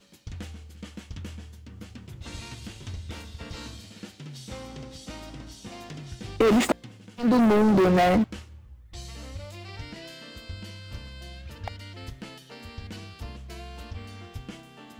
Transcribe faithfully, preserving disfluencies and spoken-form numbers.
Eles estão do mundo, né?